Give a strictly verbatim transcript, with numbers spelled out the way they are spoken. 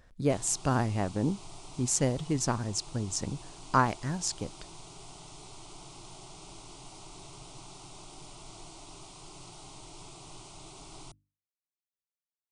"Yes, by heaven," he said, his eyes blazing. "I ask it."